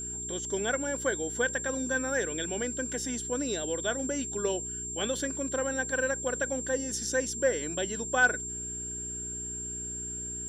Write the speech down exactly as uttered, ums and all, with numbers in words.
Entonces, con arma de fuego fue atacado un ganadero en el momento en que se disponía a abordar un vehículo cuando se encontraba en la carrera cuarta con calle dieciséis B en Valledupar.